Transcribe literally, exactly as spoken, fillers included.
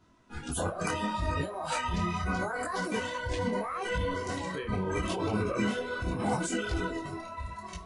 それでも分かってない。でもとどめだろ。マジ？